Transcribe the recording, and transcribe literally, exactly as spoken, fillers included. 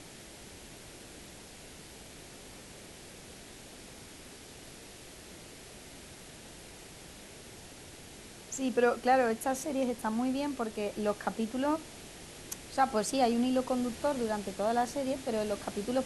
Sí, pero claro, estas series están muy bien porque los capítulos, o sea, pues sí, hay un hilo conductor durante toda la serie, pero en los capítulos